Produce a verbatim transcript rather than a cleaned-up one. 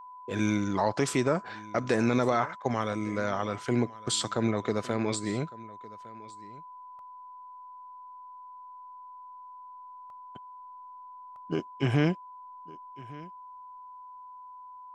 العاطفي ده، ابدا ان انا بقى احكم على ال- على الفيلم قصه كامله وكده. فاهم قصدي ايه؟ مهم.